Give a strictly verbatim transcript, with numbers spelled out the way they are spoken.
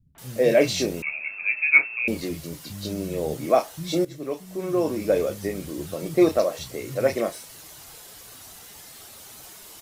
えー、来週ににじゅういちにち金曜日は新宿ロックンロール以外は全部嘘にて歌わせていただきます。